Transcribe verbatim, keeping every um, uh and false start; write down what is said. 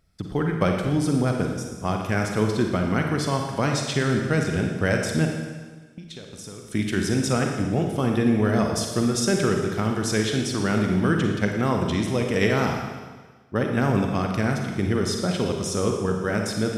Supported by Tools and Weapons, the podcast hosted by Microsoft Vice Chair and President Brad Smith. Each episode features insight you won't find anywhere else from the center of the conversation surrounding emerging technologies like A I. Right now in the podcast, you can hear a special episode where Brad Smith